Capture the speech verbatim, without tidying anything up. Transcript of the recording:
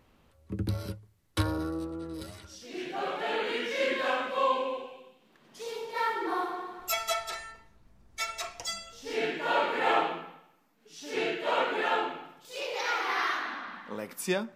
Lekcija